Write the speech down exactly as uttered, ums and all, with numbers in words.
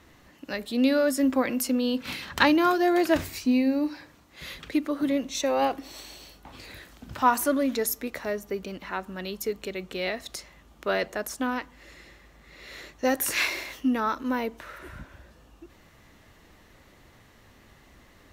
Like, you knew it was important to me. I know there was a few people who didn't show up, possibly just because they didn't have money to get a gift, but that's not, that's not my,